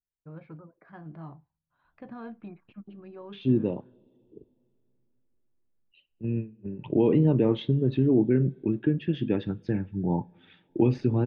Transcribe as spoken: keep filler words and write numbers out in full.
有的时候都能看到，跟他们比什么什么优势。是的，嗯，嗯我印象比较深的，其实我个人，我个人确实比较喜欢自然风光。我喜欢